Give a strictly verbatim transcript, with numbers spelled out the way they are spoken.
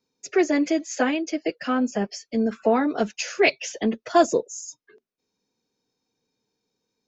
This presented scientific concepts in the form of tricks and puzzles.